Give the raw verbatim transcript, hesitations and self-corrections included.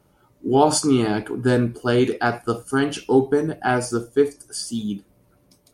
Wozniak then played at the French Open as the fifth seed.